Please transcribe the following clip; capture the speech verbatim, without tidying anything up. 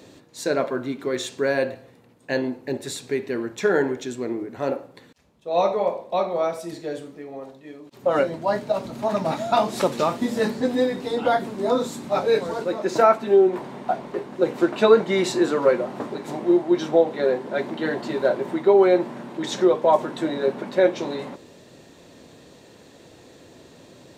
set up our decoy spread, and anticipate their return, which is when we would hunt them. So I'll go, I'll go ask these guys what they want to do. All right. So he wiped out the front of my house. What's up, Doc? He said, and then it came back from the other side. Like this afternoon, like for killing geese is a write-off. Like we, we just won't get in. I can guarantee you that. If we go in, we screw up opportunity that potentially